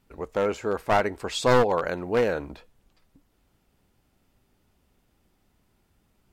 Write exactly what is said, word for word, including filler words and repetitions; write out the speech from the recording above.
with those who are fighting for solar and wind.